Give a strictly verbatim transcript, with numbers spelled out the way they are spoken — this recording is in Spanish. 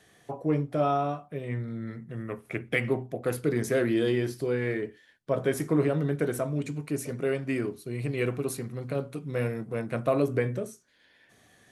cuenta en, en lo que tengo poca experiencia de vida y esto de parte de psicología a mí me interesa mucho porque siempre he vendido. Soy ingeniero, pero siempre me encanta, me, me han encantado las ventas.